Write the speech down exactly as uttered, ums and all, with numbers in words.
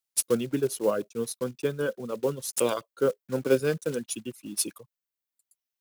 Disponibile su iTunes, contiene una bonus track non presente nel C D fisico.